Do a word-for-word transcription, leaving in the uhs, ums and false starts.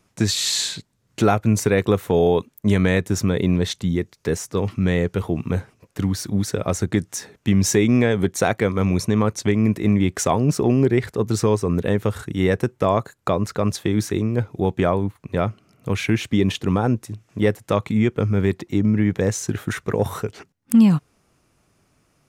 das ist die Lebensregel von, je mehr dass man investiert, desto mehr bekommt man daraus raus. Also gerade beim Singen würde ich sagen, man muss nicht mal zwingend irgendwie Gesangsunterricht oder so, sondern einfach jeden Tag ganz, ganz viel singen. Und bei all, ja, auch sonst bei Instrumenten jeden Tag üben. Man wird immer besser, versprochen. Ja.